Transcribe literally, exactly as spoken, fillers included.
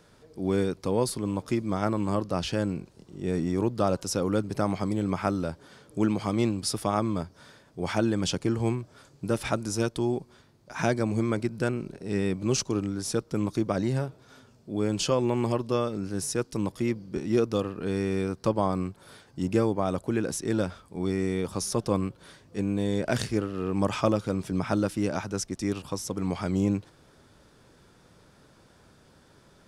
وتواصل النقيب معانا النهارده عشان يرد على التساؤلات بتاع محامين المحله والمحامين بصفه عامه وحل مشاكلهم، ده في حد ذاته حاجه مهمه جدا بنشكر سياده النقيب عليها. وان شاء الله النهارده سياده النقيب يقدر طبعا يجاوب على كل الاسئله، وخاصه ان اخر مرحله كان في المحله فيها احداث كتير خاصه بالمحامين.